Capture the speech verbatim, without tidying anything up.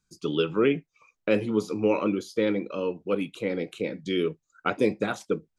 delivery, and he was more understanding of what he can and can't do. I think that's the